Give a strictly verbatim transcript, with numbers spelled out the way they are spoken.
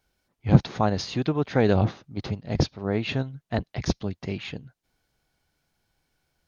You have to find a suitable trade-off between exploration and exploitation.